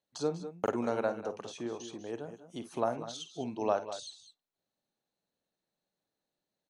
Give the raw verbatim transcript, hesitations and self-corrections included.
caracteritzen per una gran depressió cimera i flancs ondulats.